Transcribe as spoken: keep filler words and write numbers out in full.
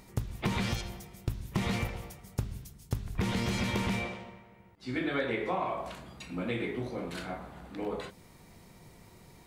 ชีวิตในวัยเด็กก็เหมือนเด็กๆทุกคนนะครับโลด